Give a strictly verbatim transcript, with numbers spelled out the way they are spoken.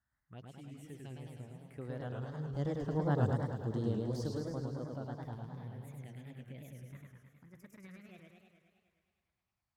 마치 이 세상에서 교회라는 한 배를 타고 가는 우리의 모습을 보는 것과 같아 생각을 하게 되었습니다.